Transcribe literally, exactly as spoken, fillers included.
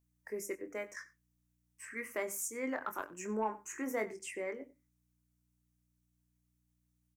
que c'est peut-être plus facile, enfin du moins plus habituel,